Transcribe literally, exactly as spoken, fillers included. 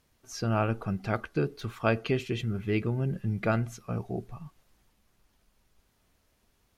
Internationale Kontakte zu freikirchlichen Bewegungen in ganz Europa.